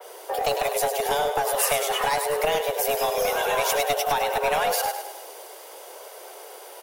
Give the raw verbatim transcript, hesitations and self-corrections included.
que tem previsão de rampas, ou seja, traz um grande desenvolvimento. O investimento é de quarenta milhões.